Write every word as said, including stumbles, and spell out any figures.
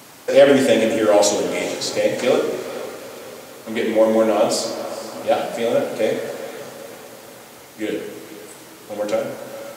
Everything in here also engages, okay? Feel it? I'm getting more and more nods. Yeah, feeling it? Okay. Good. One more time.